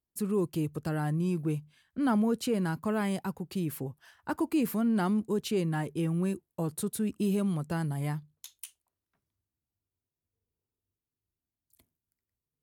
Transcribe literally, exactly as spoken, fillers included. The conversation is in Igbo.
zuru oke pụtara n'igwe. Nna m ochie na-akọrọ anyị akụkọ ifo. Akụkọ ifo nna m ochie na-enwe ọtụtụ ihe mmụta na ya.